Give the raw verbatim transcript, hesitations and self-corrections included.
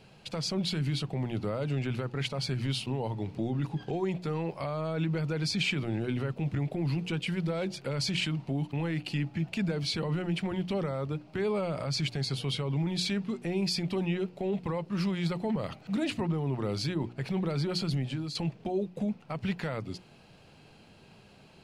Estação de serviço à comunidade, onde ele vai prestar serviço no órgão público, ou então a liberdade assistida, onde ele vai cumprir um conjunto de atividades assistido por uma equipe que deve ser, obviamente, monitorada pela assistência social do município em sintonia com o próprio juiz da comarca. O grande problema no Brasil é que no Brasil essas medidas são pouco aplicadas.